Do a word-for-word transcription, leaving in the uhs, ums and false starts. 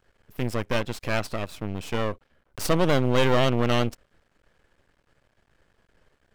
things like that, just cast-offs from the show. Some of them later on went on